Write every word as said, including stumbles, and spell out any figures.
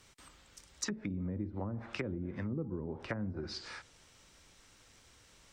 Tiffy met his wife Kelly in Liberal, Kansas.